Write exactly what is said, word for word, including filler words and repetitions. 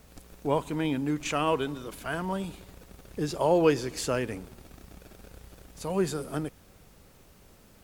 Welcoming a new child into the family is always exciting. It's always an